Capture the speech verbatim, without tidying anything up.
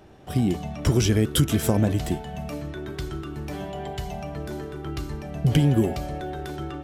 Priez pour gérer toutes les formalités. Bingo!